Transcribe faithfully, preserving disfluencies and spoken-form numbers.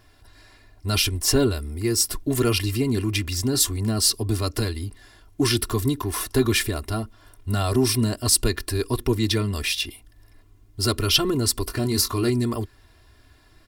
Naszym celem jest uwrażliwienie ludzi biznesu i nas, obywateli, użytkowników tego świata, na różne aspekty odpowiedzialności. Zapraszamy na spotkanie z kolejnym autorem.